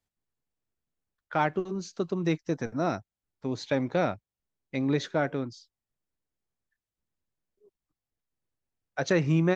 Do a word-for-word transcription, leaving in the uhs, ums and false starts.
Cartoons तो तुम देखते थे ना, तो उस टाइम का इंग्लिश कार्टून्स। अच्छा, ही